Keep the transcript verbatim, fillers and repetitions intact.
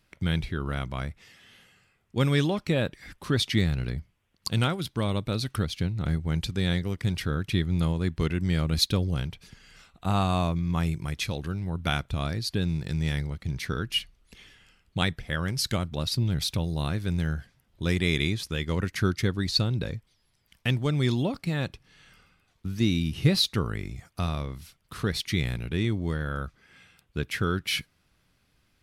Meant here, Rabbi. When we look at Christianity, and I was brought up as a Christian. I went to the Anglican Church, even though they booted me out, I still went. Uh, my my children were baptized in, in the Anglican Church. My parents, God bless them, they're still alive in their late eighties. They go to church every Sunday. And when we look at the history of Christianity, where the church